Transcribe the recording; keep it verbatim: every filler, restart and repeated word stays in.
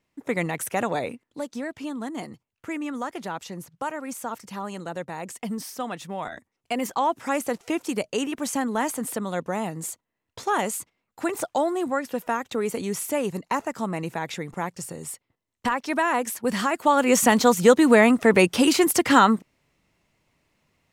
For your next getaway, like European linen, premium luggage options, buttery soft Italian leather bags, and so much more. And is all priced at fifty to eighty percent less than similar brands. Plus, Quince only works with factories that use safe and ethical manufacturing practices. Pack your bags with high-quality essentials you'll be wearing for vacations to come.